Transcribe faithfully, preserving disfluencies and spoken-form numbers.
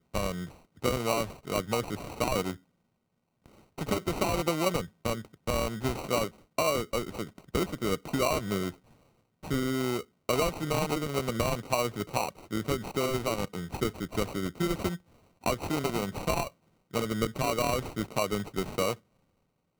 um, because I've, I've noticed society, to take the side of the women, and, um, just, uh, oh, it's basically a P R move to, I don't see now living in the non-positive cops. There's certain stories on Sister Justice Peterson. I've seen it in thought, none of the mid-cog artists is tied into this stuff.